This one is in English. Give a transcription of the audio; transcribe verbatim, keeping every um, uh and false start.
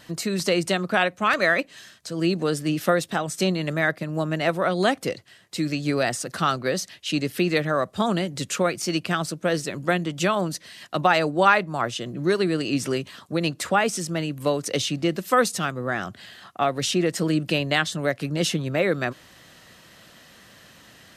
In Tuesday's Democratic primary, Tlaib was the first Palestinian-American woman ever elected to the U S Congress. She defeated her opponent, Detroit City Council President Brenda Jones, by a wide margin, really, really easily, winning twice as many votes as she did the first time around. Uh, Rashida Tlaib gained national recognition, you may remember.